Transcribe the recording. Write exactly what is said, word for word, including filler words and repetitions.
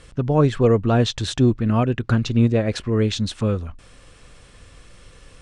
The boys were obliged to stoop in order to continue their explorations further.